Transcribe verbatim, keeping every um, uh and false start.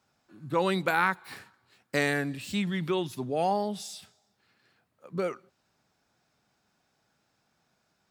going back, and he rebuilds the walls. But